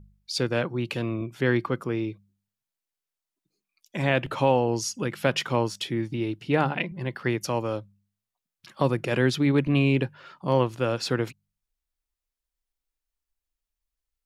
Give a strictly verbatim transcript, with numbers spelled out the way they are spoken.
so that we can very quickly add calls, like fetch calls to the A P I, and it creates all the all the getters we would need, all of the sort of